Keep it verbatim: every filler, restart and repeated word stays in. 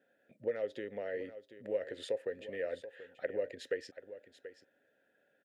when I was doing my work as a software engineer, I'd, I'd work in spaces. I'd work in spaces.